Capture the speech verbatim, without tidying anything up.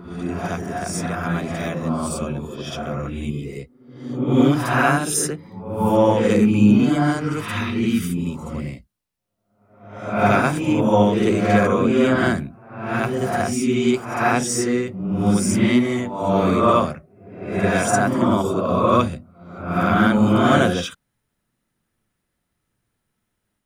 اون تحت تاثیر عمل کرده ناسالم خودش قرار نمیده. اون ترس واقع بینی من رو تحریف میکنه. وقتی واقع گرایی من تحت تاثیر یک ترس مزمن پایدار در سطح ناخودآگاهه و من اونها ازش